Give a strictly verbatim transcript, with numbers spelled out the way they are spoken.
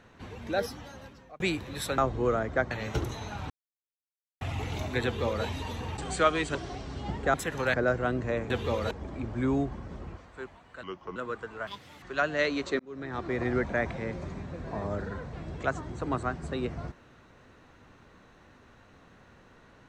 Plus अभी जो सजा हो रहा है क्या कहें, गजब का हो रहा है। उसके बाद क्या सेट हो रहा है, कलर रंग है गजब का हो रहा है, ब्लू फिर कलर बदल रहा है। फिलहाल है ये चेंबूर में, यहाँ पे रेलवे ट्रैक है और क्लास सब मसा सही है।